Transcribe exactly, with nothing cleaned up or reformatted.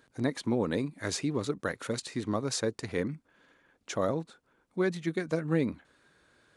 The next morning, as he was at breakfast, his mother said to him, "Child, where did you get that ring?"